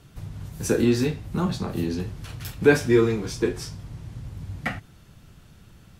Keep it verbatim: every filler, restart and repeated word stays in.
Is that easy? No, it's not easy. That's dealing with states.